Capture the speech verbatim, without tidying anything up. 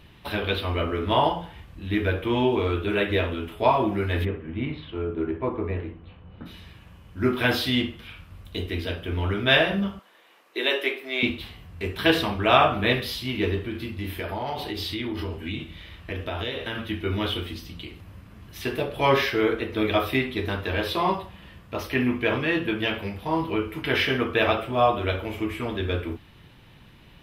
Très vraisemblablement, les bateaux de la guerre de Troie ou le navire d'Ulysse de l'époque homérique. Le principe est exactement le même et la technique est très semblable, même s'il y a des petites différences et si aujourd'hui elle paraît un petit peu moins sophistiquée. Cette approche ethnographique est intéressante parce qu'elle nous permet de bien comprendre toute la chaîne opératoire de la construction des bateaux.